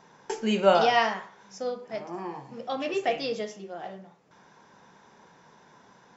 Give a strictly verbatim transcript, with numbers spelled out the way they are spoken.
ya so pat~ or maybe patty is just liver I don't know